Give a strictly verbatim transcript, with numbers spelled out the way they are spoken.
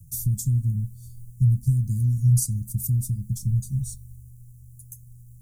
for children and appear daily on site for photo opportunities.